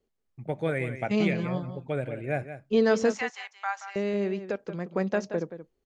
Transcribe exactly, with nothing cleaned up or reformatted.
Un poco de Sí, empatía, ¿no? Un no. poco de realidad. Y no sé si así pase, Víctor, tú me cuentas, pero